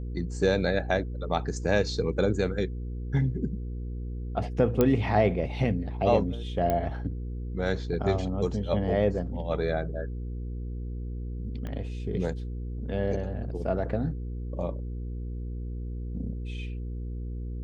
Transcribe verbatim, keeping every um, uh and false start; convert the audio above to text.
انسان اي حاجه، انا ما عكستهاش، انا قلت لك زي ما هي. اصل انت بتقول لي حاجه يعني حاجه اه مش ماشي. ماشي اه، هتمشي انا قلت كرسي مش بني او ادم يعني. مسمار يعني عادي. ماشي قشطة. ماشي كده آه، دور. اسالك انا. اه. ماشي.